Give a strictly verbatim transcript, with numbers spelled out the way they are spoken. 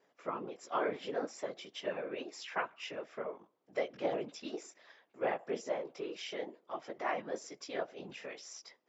from its original statutory structure from that guarantees representation of a diversity of interest.